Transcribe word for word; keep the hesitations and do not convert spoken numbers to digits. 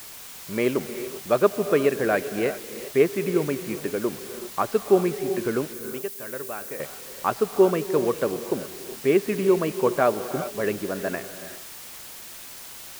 மேலும் வகுப்பு பெயர்களாகிய பேசிடியோமை சீட்டுகளும் அசுக்கோமை சீட்டுகளும் மிக தளர்வாக அசுக்கோமைக்க ஓட்டவுக்கும் பேசிடியோமை கோட்டாவுக்கும் வழங்கி வந்தன.